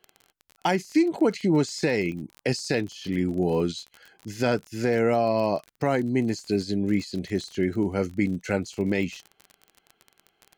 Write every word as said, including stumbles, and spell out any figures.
I think what he was saying essentially was that there are prime ministers in recent history who have been transformation.